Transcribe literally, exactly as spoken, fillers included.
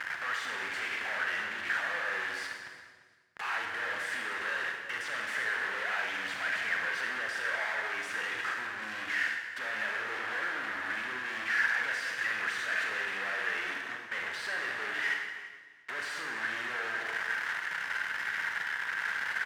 personally take part in because I don't feel that it's unfair the way I use my cameras. And yes, there are ways that it could be done that way, but what are we really, I guess, and we're speculating why they may have said it, but what's the real